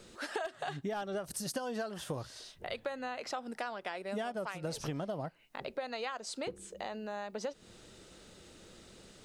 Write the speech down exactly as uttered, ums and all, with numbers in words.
Ja, nou, stel jezelf eens voor. Ja, ik, ben, uh, ik zal van de camera kijken. Ja, dat, dat is prima, dat mag. Ja, ik ben uh, Jade Smit en uh, ik ben zes...